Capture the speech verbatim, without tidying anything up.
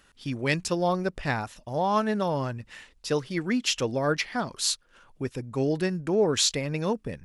He went along the path on and on till he reached a large house with a golden door standing open.